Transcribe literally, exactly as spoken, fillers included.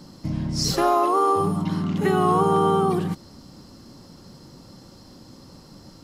So beautiful.